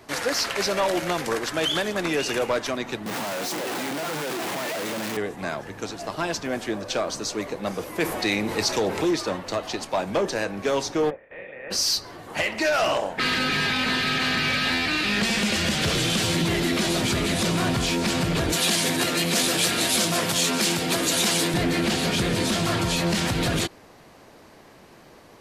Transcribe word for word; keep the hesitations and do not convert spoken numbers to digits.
This is an old number. It was made many, many years ago by Johnny Kidman. I respect you. You never heard it quite, but you're going to hear it now, because it's the highest new entry in the charts this week at number fifteen. It's called Please Don't Touch. It's by Motorhead and Girls School. It's Head Girl.